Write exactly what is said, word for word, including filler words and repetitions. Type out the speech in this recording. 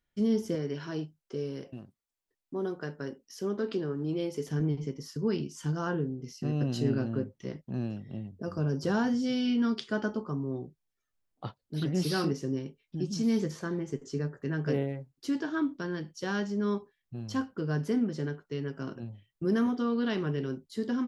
いちねん生で入って、うん、もうなんかやっぱりその時のにねん生、さんねん生ってすごい差があるんですよ、やっぱ中学って。うんうん、だからジャージの着方とかもなんか違うんですよね。いちねん生とさんねん生違くて、なんか中途半端なジャージのチャックが全部じゃなくて、なんか胸元ぐらいまでの中途半